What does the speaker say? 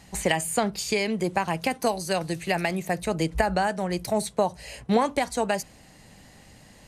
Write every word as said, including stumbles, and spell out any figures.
C'est la cinquième, départ à quatorze heures depuis la manufacture des tabacs dans les transports. Moins de perturbations.